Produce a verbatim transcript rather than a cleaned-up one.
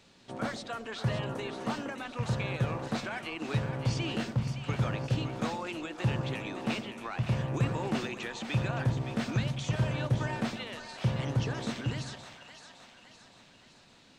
First, understand the fundamental scale, starting with C. We're going to keep going with it until you hit it right. We've only just begun. Make sure you practice and just listen.